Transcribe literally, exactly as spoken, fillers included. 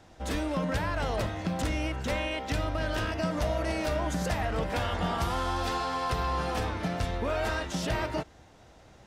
To a rattle, teeth can't jumping like a rodeo saddle. Come on, we're unshackled.